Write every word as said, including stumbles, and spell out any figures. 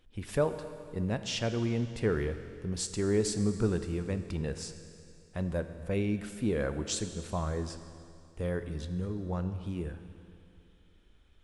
He felt, in that shadowy interior, the mysterious immobility of emptiness, and that vague fear which signifies, there is no one here.